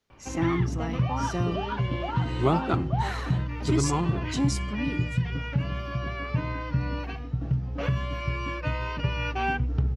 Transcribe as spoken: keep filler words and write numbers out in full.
Sounds like so. Welcome to just, the moment. Just breathe.